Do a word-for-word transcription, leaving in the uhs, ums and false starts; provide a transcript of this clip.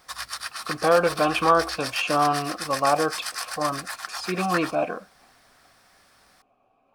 Comparative benchmarks have shown the latter to perform exceedingly better.